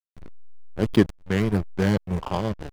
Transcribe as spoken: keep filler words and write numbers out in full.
That gets main event Muhammad.